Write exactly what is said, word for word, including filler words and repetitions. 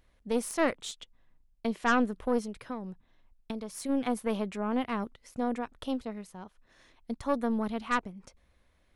They searched, and found the poisoned comb, and as soon as they had drawn it out, Snowdrop came to herself, and told them what had happened.